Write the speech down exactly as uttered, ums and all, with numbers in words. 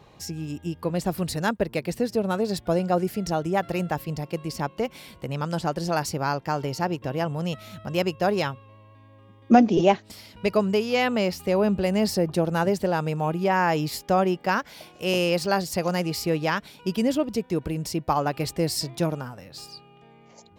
I, i com està funcionant, perquè aquestes jornades es poden gaudir fins al dia trenta, fins a aquest dissabte. Tenim amb nosaltres a la seva alcaldessa, Victòria Almuni. Bon dia, Victòria. Bon dia. Bé, com dèiem, esteu en plenes jornades de la memòria històrica. Eh, és la segona edició ja. I quin és l'objectiu principal d'aquestes jornades?